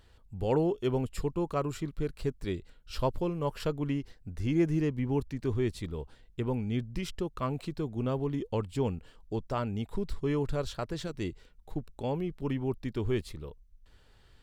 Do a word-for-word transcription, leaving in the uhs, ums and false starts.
বড় এবং ছোট কারুশিল্পের ক্ষেত্রে সফল নকশাগুলি ধীরে ধীরে বিবর্তিত হয়েছিল এবং নির্দিষ্ট কাঙ্ক্ষিত গুণাবলী অর্জন ও তা নিখুঁত হয়ে ওঠার সাথে সাথে খুব কমই পরিবর্তিত হয়েছিল।